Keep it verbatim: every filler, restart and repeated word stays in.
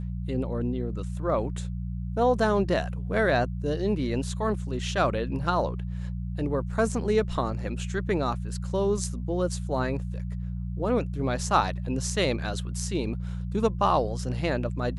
in or near the throat, fell down dead, whereat the Indians scornfully shouted and howled, and were presently upon him, stripping off his clothes, the bullets flying thick. One went through my side, and the same, as would seem, through the bowels and hand of my